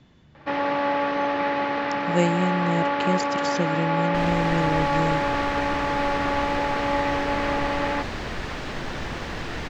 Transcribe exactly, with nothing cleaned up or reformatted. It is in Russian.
военный оркестр современные мелодии